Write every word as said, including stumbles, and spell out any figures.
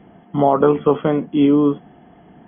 Models often use